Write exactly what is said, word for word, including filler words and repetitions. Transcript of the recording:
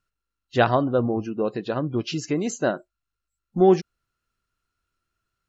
جهان و موجودات جهان دو چیز که نیستن. موجود